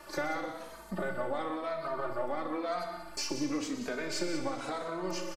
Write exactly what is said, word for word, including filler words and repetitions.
renovarla, no renovarla, subir los intereses, bajarlos.